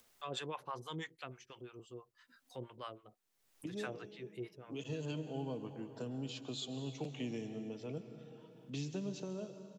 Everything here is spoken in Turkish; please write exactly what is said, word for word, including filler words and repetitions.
Acaba fazla mı yüklenmiş oluyoruz o konularla? Dışarıdaki eğitime. Hem o var bak, yüklenmiş kısmını çok iyi değindin mesela. Bizde mesela